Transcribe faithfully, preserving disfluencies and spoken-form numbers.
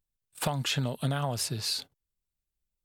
Functional analysis.